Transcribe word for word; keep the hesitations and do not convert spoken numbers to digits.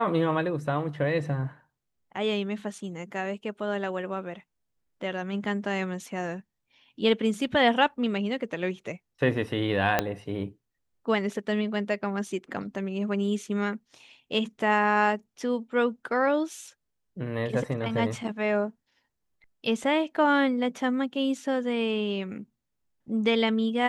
A mi mamá le gustaba mucho esa. Ay, a mí me fascina. Cada vez que puedo la vuelvo a ver. De verdad me encanta demasiado. Y El Príncipe de Rap, me imagino que te lo viste. Sí, sí, sí, dale, sí. Bueno, esta también cuenta como sitcom, también es buenísima. Está Two Broke Girls, Mm, que Esa esa sí está no en sé. H B O. Esa es con la chama que hizo de, de la amiga